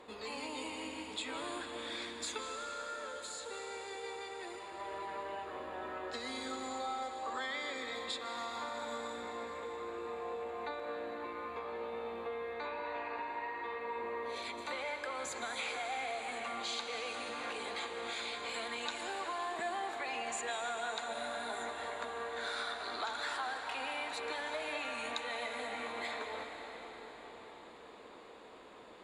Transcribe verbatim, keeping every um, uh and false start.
Need you to see that you are precious. There goes my hand shaking, and you are the reason my heart keeps believing.